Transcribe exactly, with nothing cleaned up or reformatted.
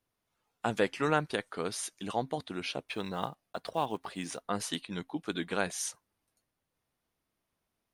Avec l'Olympiakos, il remporte le championnat à trois reprises ainsi qu'une Coupe de Grèce.